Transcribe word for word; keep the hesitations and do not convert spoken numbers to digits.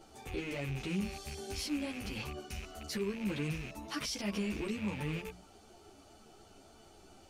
일 년 뒤, 십 년 뒤 좋은 물은 확실하게 우리 몸을